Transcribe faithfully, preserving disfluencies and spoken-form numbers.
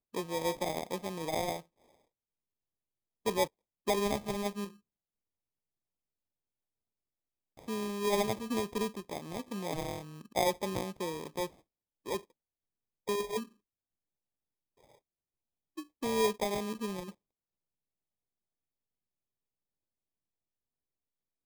desde esa, esa mirada que de, de alguna forma es muy, y además es muy crítica, ¿no? Como a, a esta man que pues es, es, sí, está buenísimo.